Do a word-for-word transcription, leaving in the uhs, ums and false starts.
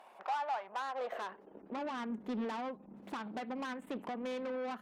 ก็อร่อยมากเลยค่ะเมื่อวานกินแล้วสั่งไปประมาณสิบกว่าเมนู